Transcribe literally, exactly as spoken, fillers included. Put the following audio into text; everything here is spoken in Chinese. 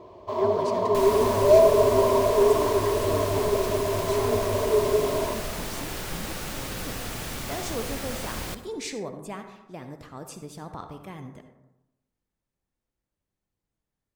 然后我向周围的同事当时我就会想，一定是我们家两个淘气的小宝贝干的。